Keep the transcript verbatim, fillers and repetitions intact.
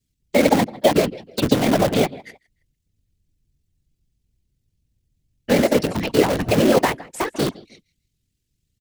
จริงๆแล้วมันหมดเนี่ยเลยไม่เคยกินของไหนที่เรายังไม่มีโอกาสสักที